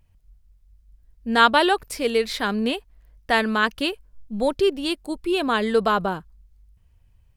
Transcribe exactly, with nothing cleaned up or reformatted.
নাবালক ছেলের সামনে তার মাকে বঁটি দিয়ে কূপিয়ে মারল বাবা